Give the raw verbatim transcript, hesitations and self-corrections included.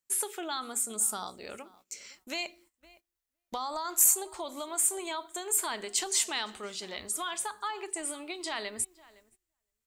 sıfırlanmasını sağlıyorum. Ve bağlantısını, kodlamasını yaptığınız halde çalışmayan projeleriniz varsa Aygıt Yazılım güncellemesi